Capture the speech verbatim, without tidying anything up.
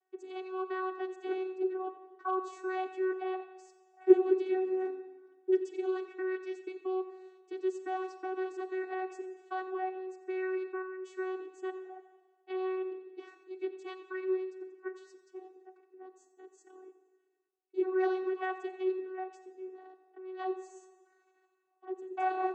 Today we'll have a video how to shred your ass. Oh dear. Mateo encourages people to discuss photos of their ex in fun ways, bury, burn, shred, et cetera. And yeah, you get ten free weeks with the purchase of ten. Okay, that's, that's silly. You really would have to hate your ex to do that. I mean, that's, that's intense.